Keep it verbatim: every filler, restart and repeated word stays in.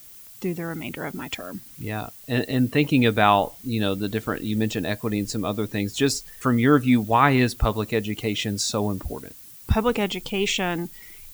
through the remainder of my term. Yeah. And, and thinking about, you know, the different, you mentioned equity and some other things, just from your view, why is public education so important? Public education